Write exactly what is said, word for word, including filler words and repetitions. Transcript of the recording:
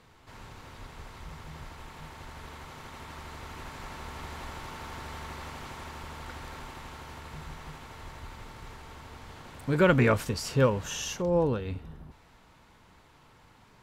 We gotta be off this hill, surely.